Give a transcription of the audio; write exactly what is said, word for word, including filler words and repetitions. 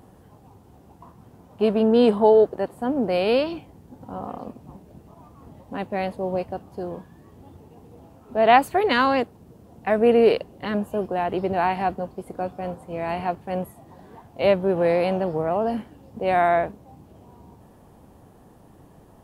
giving me hope that someday um, my parents will wake up too. But as for now, it I really am so glad, even though I have no physical friends here. I have friends everywhere in the world. They are